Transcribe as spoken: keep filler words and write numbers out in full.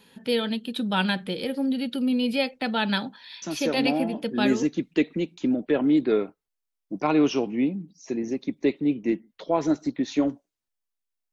অনেক কিছু বানাতে, এরকম যদি তুমি নিজে একটা বানাও সেটা রেখে দিতে পারো। Les équipes techniques qui m'ont permis de vous parler aujourd'hui, c'est les équipes techniques des trois institutions